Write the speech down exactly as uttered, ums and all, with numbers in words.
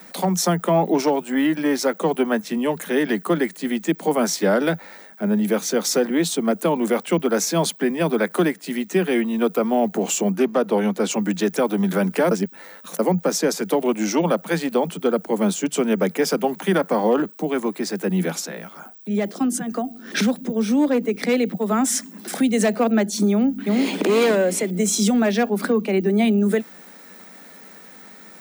trente-cinq ans aujourd'hui, les accords de Matignon créaient les collectivités provinciales. Un anniversaire salué ce matin en ouverture de la séance plénière de la collectivité, réunie notamment pour son débat d'orientation budgétaire deux mille vingt-quatre. Avant de passer à cet ordre du jour, la présidente de la province sud, Sonia Backès, a donc pris la parole pour évoquer cet anniversaire. Il y a trente-cinq ans, jour pour jour, étaient créées les provinces, fruit des accords de Matignon. Et euh, cette décision majeure offrait aux Calédoniens une nouvelle...